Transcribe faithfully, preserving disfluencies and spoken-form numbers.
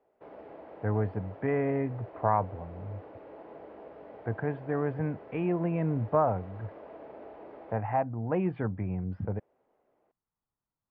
there was a big problem. Because there was an alien bug that had laser beams that